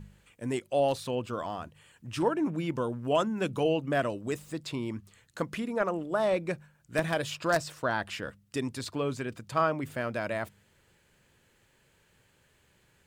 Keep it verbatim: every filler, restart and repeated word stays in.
and they all soldier on. Jordan Weber won the gold medal with the team, competing on a leg that had a stress fracture. Didn't disclose it at the time. We found out after.